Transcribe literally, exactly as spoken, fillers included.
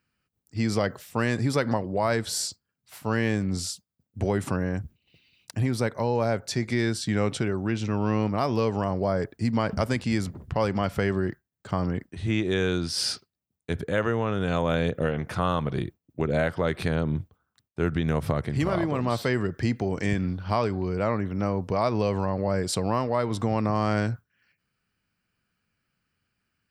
He's like friend. He was like my wife's friend's boyfriend. And he was like, oh, I have tickets, you know, to the original room. And I love Ron White. He might, I think he is probably my favorite comic. He is, if everyone in L A or in comedy would act like him, there'd be no fucking He problems. Might be one of my favorite people in Hollywood. I don't even know, but I love Ron White. So Ron White was going on.